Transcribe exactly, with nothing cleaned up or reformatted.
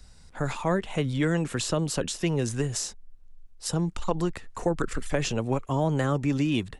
Her heart had yearned for some such thing as this, some public corporate profession of what all now believed.